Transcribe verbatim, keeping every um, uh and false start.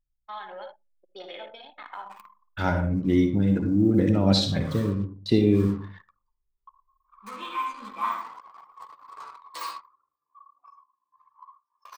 Ờ, được, tiền để đâu cho hết hả ông? À, vì mày đủ để lo sinh hoạt chứ chứ